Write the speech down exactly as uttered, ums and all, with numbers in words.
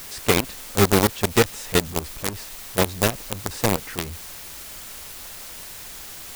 skate over which a death's head was placed was that of the cemetery.